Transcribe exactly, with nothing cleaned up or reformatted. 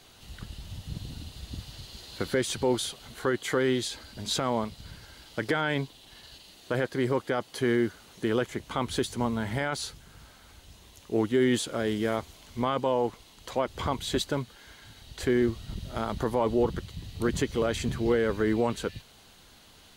for vegetables, fruit trees and so on. Again, they have to be hooked up to the electric pump system on their house, or use a uh, mobile type pump system to uh, provide water reticulation to wherever he wants it.